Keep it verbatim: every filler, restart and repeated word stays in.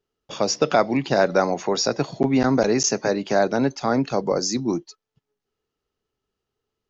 درخواست قبول کردم و فرصت خوبی هم برای سپری کردن تایم تا بازی بود.